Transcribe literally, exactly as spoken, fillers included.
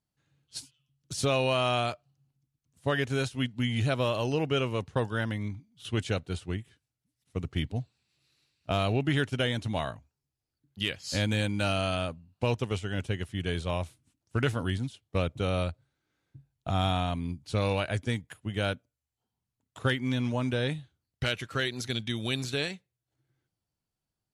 So uh, before I get to this, we, we have a, a little bit of a programming switch up this week for the people. Uh, we'll be here today and tomorrow. Yes. And then uh, both of us are going to take a few days off for different reasons. But uh, um, so I, I think we got Creighton in one day. Patrick Creighton's going to do Wednesday.